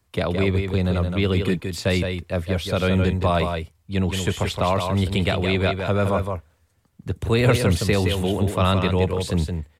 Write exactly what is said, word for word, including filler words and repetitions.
get away, get away with playing in a really, really good, good side, side if you're, if you're surrounded, surrounded by, you know, you know superstars, and you can get away with it. However, the players, the players themselves, themselves voting for Andy Robertson, Robertson